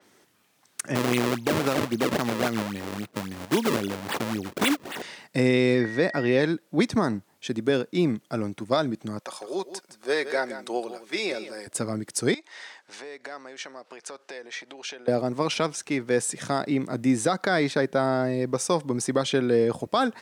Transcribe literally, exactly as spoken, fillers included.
בן עזריה דיבר כמובן עם גוגל על מושבים ירוקים, ואריאל ויטמן שדיבר עם אלון תובל מתנועת תחרות, וגם עם דרור לוי על צבא מקצועי, וגם היו שם פריצות לשידור של ארן ורשבסקי ושיחה עם עדי זכאי שהייתה בסוף במסיבה של חופל.